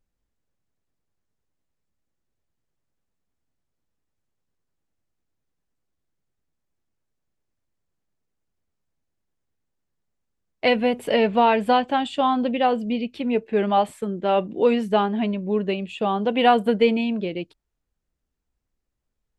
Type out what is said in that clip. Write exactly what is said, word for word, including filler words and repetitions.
Evet, e, var. Zaten şu anda biraz birikim yapıyorum aslında. O yüzden hani buradayım şu anda. Biraz da deneyim gerek.